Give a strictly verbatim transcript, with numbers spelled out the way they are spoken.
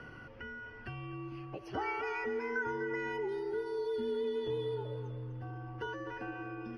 It's when I'm on my knees.